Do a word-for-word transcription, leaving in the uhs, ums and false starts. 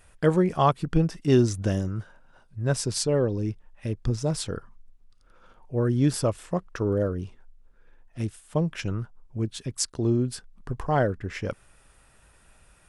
Every occupant is, then, necessarily a possessor, or usufructuary, a function which excludes proprietorship.